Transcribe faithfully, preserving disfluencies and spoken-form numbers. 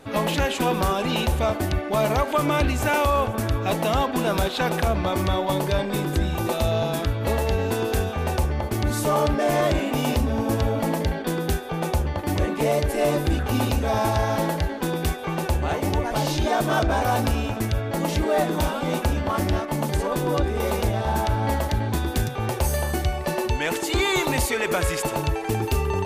haushashwa maarifa, waravwa mali zao, hatabu na mashaka mama wanganizia. Usome elimu, wengete fikira, waipashia mabarani, ujue haweki mwana kutobotea. Merci, messieurs les bassistes.